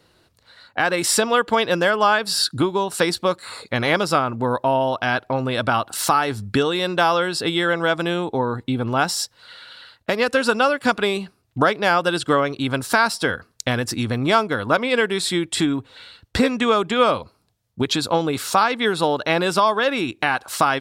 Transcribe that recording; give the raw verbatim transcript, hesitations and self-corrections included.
At a similar point in their lives, Google, Facebook, and Amazon were all at only about five billion dollars a year in revenue, or even less. And yet there's another company right now that is growing even faster, and it's even younger. Let me introduce you to Pinduoduo, which is only five years old and is already at five